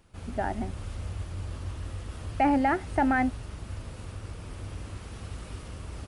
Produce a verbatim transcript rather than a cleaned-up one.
अधिकार हैं। पहला, समान